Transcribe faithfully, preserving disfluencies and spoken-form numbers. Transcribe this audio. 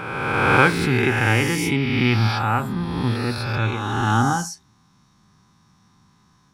Was zum Getreide im Hafen und Hamas?